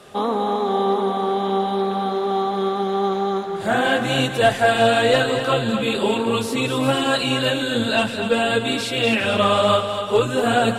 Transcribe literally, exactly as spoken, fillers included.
هذه تحايا القلب أرسلها إلى الأحباب شعرا، خذها